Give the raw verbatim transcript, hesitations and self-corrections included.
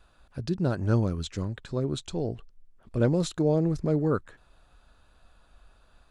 I did not know I was drunk till I was told, but I must go on with my work.